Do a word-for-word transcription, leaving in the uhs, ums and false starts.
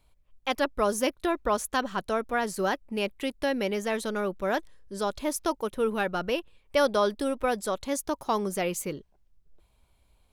এটা প্ৰজেক্টৰ প্ৰস্তাৱ হাতৰ পৰা যোৱাত নেতৃত্বই মেনেজাৰজনৰ ওপৰত যথেষ্ট কঠোৰ হোৱাৰ বাবে তেওঁ দলটোৰ ওপৰত যথেষ্ট খং উজাৰিছিল।